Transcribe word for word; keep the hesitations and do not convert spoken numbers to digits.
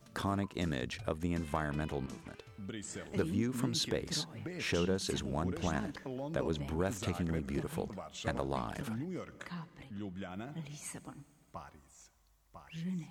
iconic image of the environmental movement. The view from space showed us as one planet that was breathtakingly beautiful and alive.